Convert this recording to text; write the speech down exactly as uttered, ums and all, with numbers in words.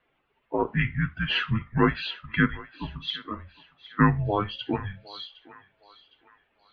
are eating a dish with rice, spaghetti, hummus, and caramelized onions.